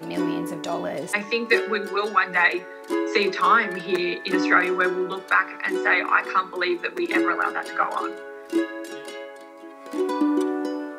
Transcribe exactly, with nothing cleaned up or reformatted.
millions of dollars. I think that we will one day see a time here in Australia where we'll look back and say, I can't believe that we ever allowed that to go on.